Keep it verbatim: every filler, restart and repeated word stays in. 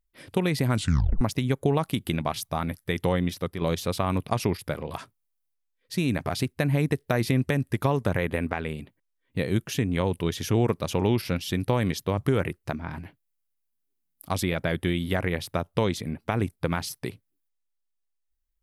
Tulisihan varmasti joku lakikin vastaan, ettei toimistotiloissa saanut asustella. Siinäpä sitten heitettäisiin Pentti kaltereiden väliin, ja yksin joutuisi suurta Solutionsin toimistoa pyörittämään. Asia täytyi järjestää toisin välittömästi.